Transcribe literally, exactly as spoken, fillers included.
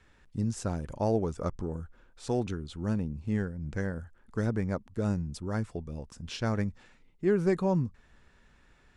Inside, all was uproar, soldiers running here and there, grabbing up guns, rifle belts, and shouting, "Here they come!"